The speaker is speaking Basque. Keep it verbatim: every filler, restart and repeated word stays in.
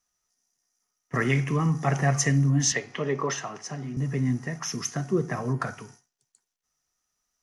Proiektuan parte hartzen duen sektoreko saltzaile independenteak sustatu eta aholkatu.